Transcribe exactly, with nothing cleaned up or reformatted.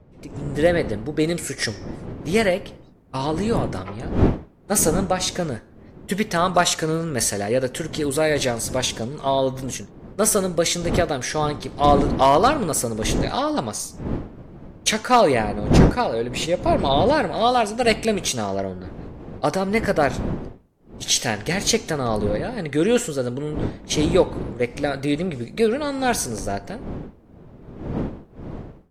indiremedim, bu benim suçum diyerek ağlıyor adam ya. NASA'nın başkanı, TÜBİTAK'ın başkanının mesela ya da Türkiye Uzay Ajansı başkanının ağladığını düşün. NASA'nın başındaki adam şu an kim? Ağlar, ağlar mı NASA'nın başında? Ağlamaz. Çakal yani o, çakal öyle bir şey yapar mı? Ağlar mı? Ağlarsa da reklam için ağlar onlar. Adam ne kadar içten, gerçekten ağlıyor ya. Yani görüyorsunuz zaten, bunun şeyi yok. Reklam, dediğim gibi görün anlarsınız zaten.